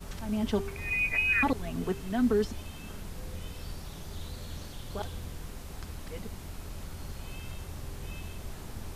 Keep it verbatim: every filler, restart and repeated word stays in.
Financial modeling with numbers.